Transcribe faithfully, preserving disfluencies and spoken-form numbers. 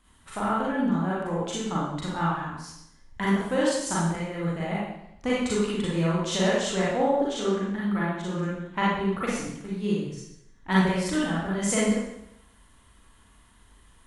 Father and Mother brought you home to our house, and the first Sunday they were there, they took you to the old church where all the children and grandchildren had been christened for years, and they stood up and ascended